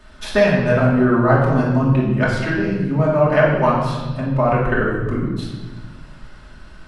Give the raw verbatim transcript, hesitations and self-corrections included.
Understand that on your arrival in London yesterday, you went out at once and bought a pair of boots.